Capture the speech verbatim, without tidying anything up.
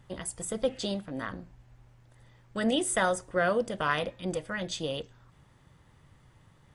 a specific gene from them. When these cells grow, divide, and differentiate,